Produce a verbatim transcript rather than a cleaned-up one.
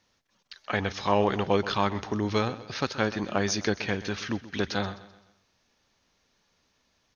Eine Frau in Rollkragenpullover verteilt in eisiger Kälte Flugblätter.